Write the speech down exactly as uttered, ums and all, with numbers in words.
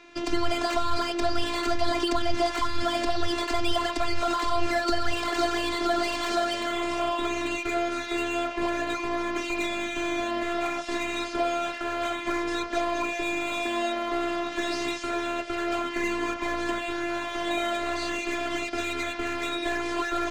Do it in the ball like Lillian, looking like you wanted good time like Lillian. Then he got a friend from my homegirl Lillian, Lillian, Lillian, Lillian.